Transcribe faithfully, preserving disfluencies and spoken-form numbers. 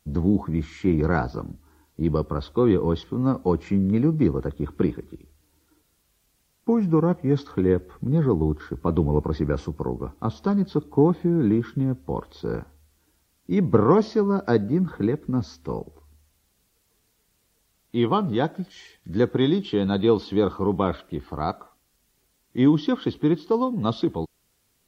двух вещей разом, ибо Прасковья Осиповна очень не любила таких прихотей. «Пусть дурак ест хлеб, мне же лучше», — подумала про себя супруга. «Останется кофе, лишняя порция». И бросила один хлеб на стол. Иван Яковлевич для приличия надел сверх рубашки фрак и, усевшись перед столом, насыпал